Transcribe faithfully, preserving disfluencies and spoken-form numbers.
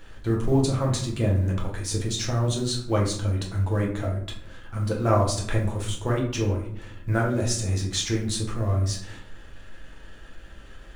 The reporter hunted again in the pockets of his trousers, waistcoat and greatcoat, and at last, to Pencroff's great joy, no less to his extreme surprise,